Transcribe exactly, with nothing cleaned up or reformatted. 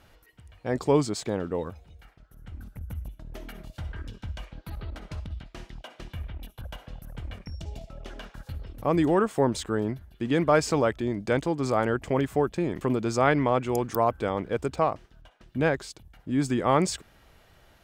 and close the scanner door. On the order form screen, begin by selecting Dental Designer twenty fourteen from the Design Module drop-down at the top. Next, use the on-screen